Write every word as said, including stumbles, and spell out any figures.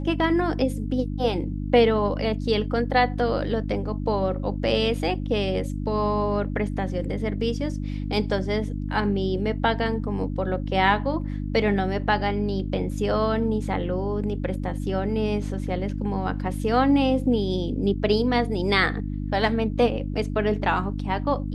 que gano es bien, pero aquí el contrato lo tengo por O P S, que es por prestación de servicios. Entonces a mí me pagan como por lo que hago, pero no me pagan ni pensión, ni salud, ni prestaciones sociales como vacaciones, ni, ni primas, ni nada. Solamente es por el trabajo que hago